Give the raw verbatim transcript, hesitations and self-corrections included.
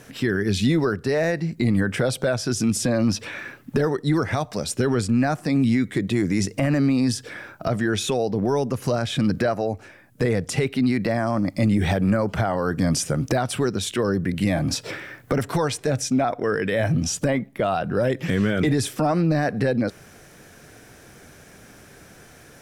here is you were dead in your trespasses and sins. There were, you were helpless. There was nothing you could do. These enemies of your soul, the world, the flesh, and the devil, they had taken you down and you had no power against them. That's where the story begins. But of course, that's not where it ends. Thank God, right? Amen. It is from that deadness.